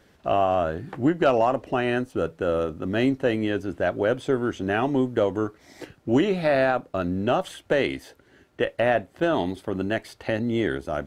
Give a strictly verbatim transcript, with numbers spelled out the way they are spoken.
Uh, we've got a lot of plans, but the, the main thing is, is that web server's now moved over. We have enough space to add films for the next ten years, I